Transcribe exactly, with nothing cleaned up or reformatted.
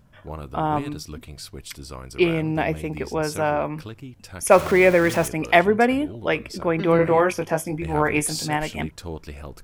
One of the um, weirdest looking Switch designs around. In, I think it was um, clicky, South Korea, they were testing everybody, like going door to door, so testing people who were asymptomatic and totally held